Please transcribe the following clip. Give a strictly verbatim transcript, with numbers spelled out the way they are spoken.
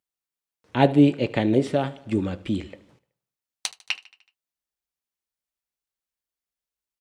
Adhi e kanisa Jumapil.